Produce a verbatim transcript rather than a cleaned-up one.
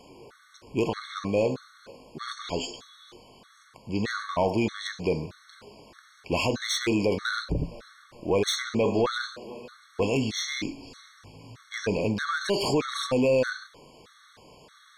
يا الرحمن حاجته دي نعمة عظيمة جدا لحد إلا ولا مبوء ولا أي شيء. عندما تدخل الصلاة